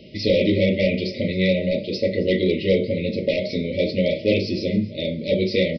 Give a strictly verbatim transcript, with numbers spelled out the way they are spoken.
So I do have a man just coming in. I'm not just like a regular Joe coming into boxing who has no athleticism. Um, I would say I'm